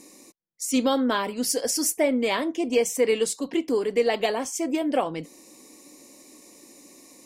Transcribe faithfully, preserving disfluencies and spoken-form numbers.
Simon Marius sostenne anche di essere lo scopritore della galassia di Andromeda.